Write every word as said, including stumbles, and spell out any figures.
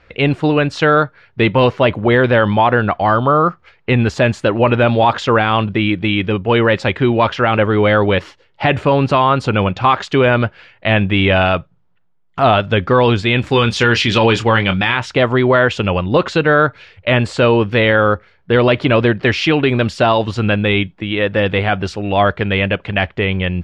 influencer. They both like wear their modern armor in the sense that one of them walks around, the the the boy who writes haiku walks around everywhere with headphones on so no one talks to him, and the uh uh the girl who's the influencer, she's always wearing a mask everywhere so no one looks at her. And so they're they're like, you know, they're they're shielding themselves, and then they the they, they have this little arc and they end up connecting, and